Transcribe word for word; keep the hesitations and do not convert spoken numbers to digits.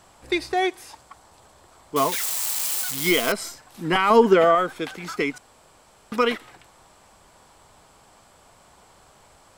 fifty states? Well, yes, now there are fifty states. Buddy.